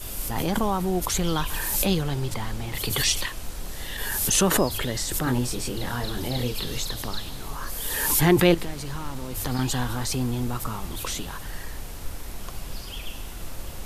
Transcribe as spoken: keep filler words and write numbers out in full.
Eroavuuksilla ei ole mitään merkitystä. Sofokles panisi sille aivan erityistä painoa. Hän pelkäisi haavoittavansa Racinin vakaumuksia.